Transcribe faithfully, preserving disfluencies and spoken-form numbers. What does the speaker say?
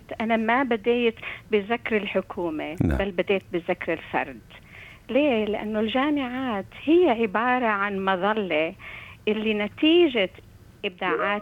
أنا ما بديت بذكر الحكومة نعم. بل بديت بذكر الفرد. ليه؟ لأنه الجامعات هي عبارة عن مظلة اللي نتيجة إبداعات